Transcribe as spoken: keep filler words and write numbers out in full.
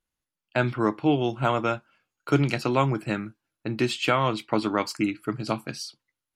Emperor Paul, however, couldn't get along with him and discharged Prozorovsky from his office.